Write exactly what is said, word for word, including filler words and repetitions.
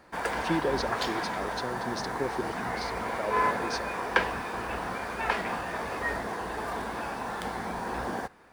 A few days afterwards, I returned to Mister Caulfield's house in Valparaiso.